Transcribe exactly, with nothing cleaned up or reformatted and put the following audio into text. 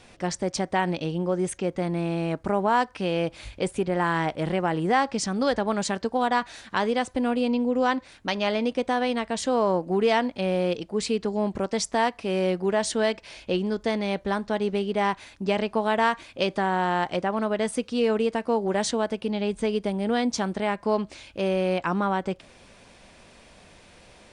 gaztetxetan egingo dizkieten e, probak e, ez direla errebalidak esan du, eta bueno, sartuko gara adierazpen horien inguruan, baina lehenik eta behin akaso gurean e, ikusi ditugun protestak e, gurasoek egin duten e, plantoari begira jarriko gara, eta eta bueno, bereziki horietako guraso batekin ere hitz egiten genuen, Txantreako e, ama batek